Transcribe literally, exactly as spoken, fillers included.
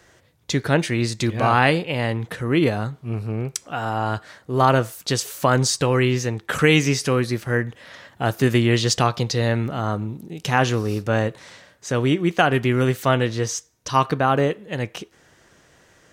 two countries, Dubai yeah. and Korea. Mm-hmm. Uh, a lot of just fun stories and crazy stories we've heard uh, through the years just talking to him um, casually. But so we, we thought it'd be really fun to just talk about it and a